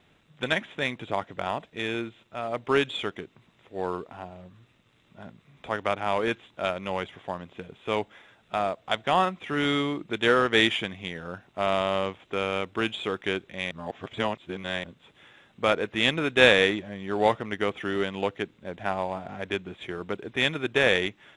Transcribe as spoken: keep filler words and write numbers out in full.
the next thing to talk about is a bridge circuit for um, uh, talk about how its uh, noise performance is. So uh, I've gone through the derivation here of the bridge circuit and but at the end of the day, and you're welcome to go through and look at, at how I did this here, but at the end of the day,